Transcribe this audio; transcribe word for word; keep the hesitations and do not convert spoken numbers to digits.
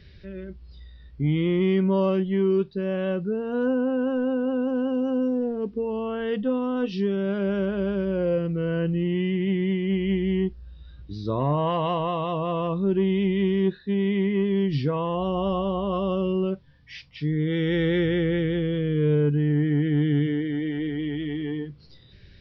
Įmoliu tebe, pojda žemeni, za hriechy žal štěrý.